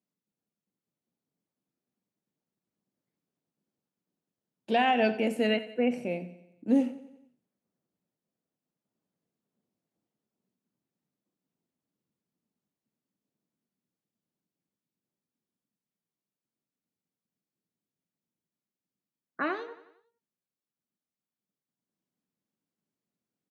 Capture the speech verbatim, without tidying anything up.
Claro, que se despeje. Ah.